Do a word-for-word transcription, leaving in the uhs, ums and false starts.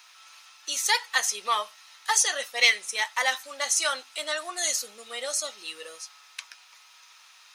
Isaac Asimov hace referencia a la Fundación en algunos de sus numerosos libros.